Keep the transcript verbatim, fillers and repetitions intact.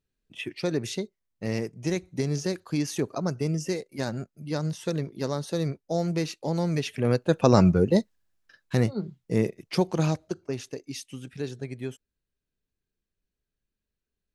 Ş- şöyle bir şey. E, direkt denize kıyısı yok ama denize, yani yanlış söyleyeyim, yalan söyleyeyim, on beş on on beş kilometre falan böyle. Hani Hı. e, çok rahatlıkla işte İztuzu plajına gidiyorsun.